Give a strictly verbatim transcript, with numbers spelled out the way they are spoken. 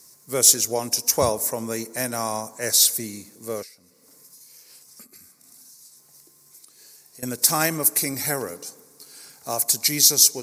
verses one to twelve from the N R S V version. In the time of King Herod, after Jesus was